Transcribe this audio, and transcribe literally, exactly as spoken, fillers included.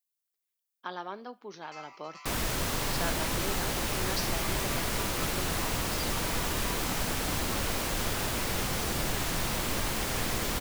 A la banda oposada a la porta s'arreplega una sèrie de cartells tancats.